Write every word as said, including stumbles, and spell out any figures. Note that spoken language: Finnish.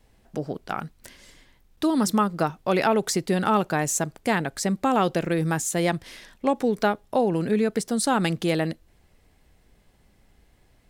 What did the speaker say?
puhutaan. Tuomas Magga oli aluksi työn alkaessa käännöksen palauteryhmässä ja lopulta Oulun yliopiston saamen kielen